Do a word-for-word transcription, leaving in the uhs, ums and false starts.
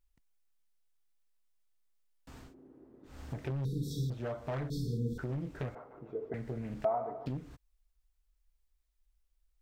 Aqui no sistema de a parte da mecânica, que já foi implementada aqui,